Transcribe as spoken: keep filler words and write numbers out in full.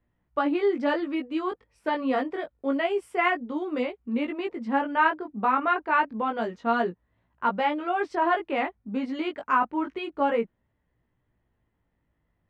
पहिल जलविद्युत संयंत्र उन्नैस सए दू मे निर्मित झरनाक बामा कात बनल छल आ बैंगलोर शहरकेँ बिजलीक आपूर्ति करैत।